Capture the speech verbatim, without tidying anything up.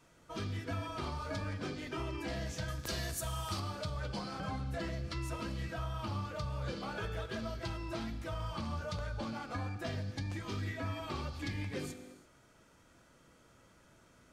Sogni d'oro in ogni notte c'è un tesoro, e buonanotte, sogni d'oro, e Paracadelo canta in coro, e buonanotte, chiudi gli occhi che si